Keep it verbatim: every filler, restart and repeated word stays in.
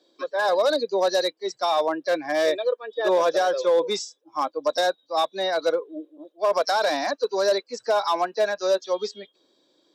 बताया हुआ ना कि दो हज़ार इक्कीस का आवंटन है, दो हज़ार चौबीस, हाँ तो बताया, तो आपने अगर वह बता रहे हैं तो दो हज़ार इक्कीस का आवंटन है, दो हज़ार चौबीस में